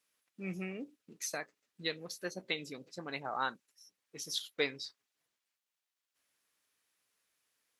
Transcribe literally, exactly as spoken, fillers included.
Ujú, exacto. Ya no está esa tensión que se manejaba antes, ese suspenso.